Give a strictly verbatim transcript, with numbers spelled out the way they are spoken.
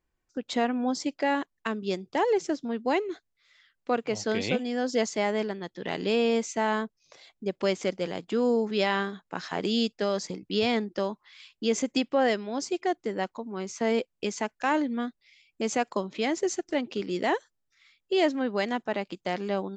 Escuchar música ambiental, esa es muy buena, porque Ok, son sonidos ya sea de la naturaleza, de puede ser de la lluvia, pajaritos, el viento, y ese tipo de música te da como esa, esa calma, esa confianza, esa tranquilidad, y es muy buena para quitarle a uno